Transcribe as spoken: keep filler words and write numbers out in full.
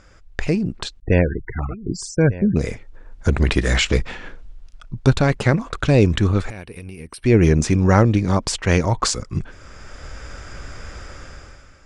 "Paint dairy colours, certainly," admitted Ashley, "but I cannot claim to have had any experience in rounding up stray oxen."